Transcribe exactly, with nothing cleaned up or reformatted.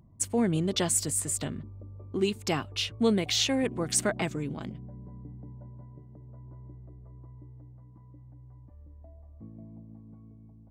transforming the justice system. Leaf Douch will make sure it works for everyone.